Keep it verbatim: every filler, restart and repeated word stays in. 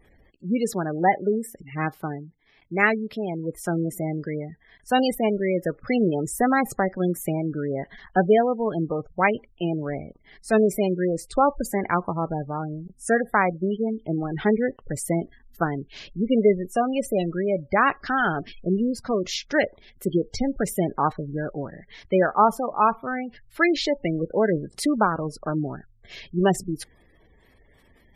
You just want to let loose and have fun. Now you can with Sonia Sangria. Sonia Sangria is a premium, semi-sparkling sangria, available in both white and red. Sonia Sangria is twelve percent alcohol by volume, certified vegan, and one hundred percent fun. You can visit sonia sangria dot com and use code STRIPT to get ten percent off of your order. They are also offering free shipping with orders of two bottles or more. You must be